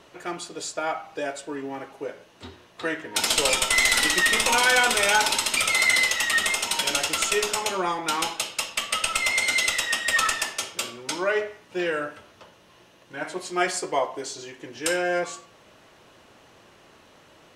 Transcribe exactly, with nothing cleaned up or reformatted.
When it comes to the stop, that's where you want to quit cranking it. So you can keep an eye on that, and I can see it coming around now. And right there, and that's what's nice about this, is you can just